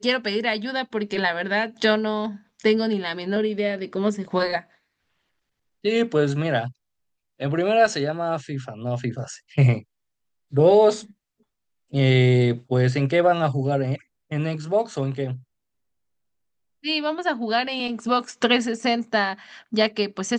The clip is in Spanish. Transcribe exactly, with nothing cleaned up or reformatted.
quiero pedir ayuda porque la verdad yo no tengo ni la menor idea de cómo se juega. Sí, pues mira, en primera se llama FIFA, no FIFAs. Dos, eh, pues ¿en qué van a jugar? ¿En, en Xbox o en qué? Sí, vamos a jugar en Xbox trescientos sesenta, ya que pues